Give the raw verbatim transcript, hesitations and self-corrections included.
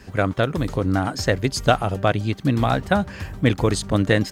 Program tal-lum ikonna servizz ta' aħbarijiet minn Malta mill-korrispondent